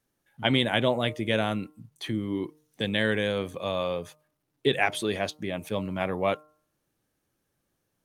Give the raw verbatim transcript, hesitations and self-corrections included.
I mean, I don't like to get on to the narrative of it absolutely has to be on film no matter what.